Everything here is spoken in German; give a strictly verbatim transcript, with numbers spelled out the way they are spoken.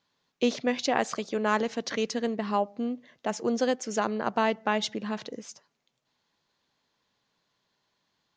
Ich möchte als regionale Vertreterin behaupten, dass unsere Zusammenarbeit beispielhaft ist.